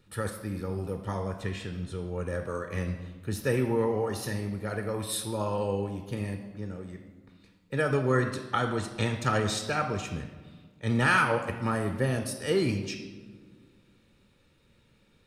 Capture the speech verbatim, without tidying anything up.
trust these older politicians or whatever, and because they were always saying we got to go slow, you can't, you know, you. In other words, I was anti-establishment. And now, at my advanced age,